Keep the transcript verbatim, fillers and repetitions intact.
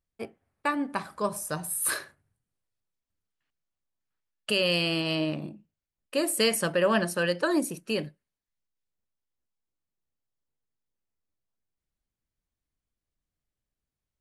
de tantas cosas que... ¿Qué es eso? Pero bueno, sobre todo insistir.